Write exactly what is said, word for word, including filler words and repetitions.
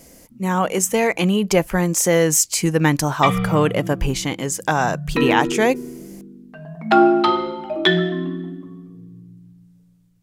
Now, is there any differences to the mental health code if a patient is uh, pediatric?